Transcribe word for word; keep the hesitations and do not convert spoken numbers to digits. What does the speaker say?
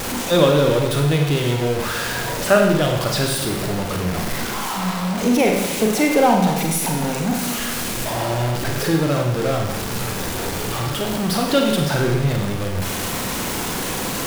네 맞아요. 완전 전쟁 게임이고 사람들이랑 같이 할 수도 있고 막 그래요. 아, 이게 배틀그라운드랑 비슷한 거예요? 어, 배틀그라운드랑 아, 조금 성격이 좀 다르긴 해요. 이거는